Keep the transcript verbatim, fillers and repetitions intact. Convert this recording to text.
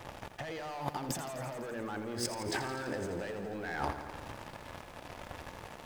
Hey y'all, I'm Tyler Hubbard and my new song Turn is available now.